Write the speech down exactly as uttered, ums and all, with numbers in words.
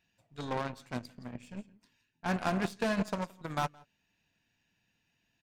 the Lorentz transformation, and understand some of the math